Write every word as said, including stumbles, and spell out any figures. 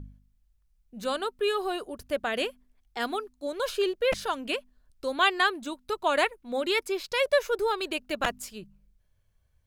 জনপ্রিয় হয়ে উঠতে পারে এমন কোনও শিল্পীর সঙ্গে তোমার নাম যুক্ত করার মরিয়া চেষ্টাই তো শুধু আমি দেখতে পাচ্ছি।